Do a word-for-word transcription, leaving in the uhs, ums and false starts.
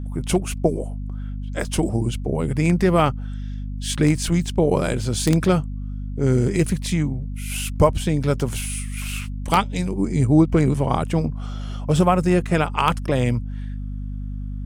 to spor, altså to hovedspor. Ikke? Det ene, det var Slade Suite-sporet, altså singler, øh, effektive pop-singler, der sprang ind i hovedet på en ud fra radioen. Og så var der det, jeg kalder art glam.